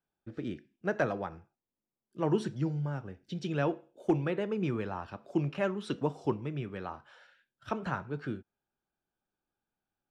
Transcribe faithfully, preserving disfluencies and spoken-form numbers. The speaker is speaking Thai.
ไปอีกในแต่ละวันเรารู้สึกยุ่งมากเลยจริงๆแล้วคุณไม่ได้ไม่มีเวลาครับคุณแค่รู้สึกว่าคุณไม่มีเวลาคำถามก็คือ